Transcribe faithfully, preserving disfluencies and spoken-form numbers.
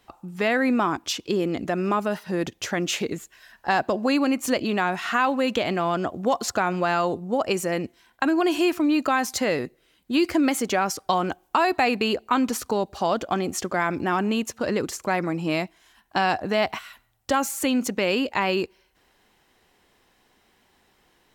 very much in the motherhood trenches. Uh, but we wanted to let you know how we're getting on, what's going well, what isn't. And we want to hear from you guys too. You can message us on ohbaby underscore pod on Instagram. Now, I need to put a little disclaimer in here. Uh, there does seem to be a